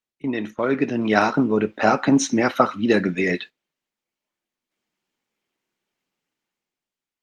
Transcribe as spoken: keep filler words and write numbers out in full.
In den folgenden Jahren wurde Perkins mehrfach wiedergewählt.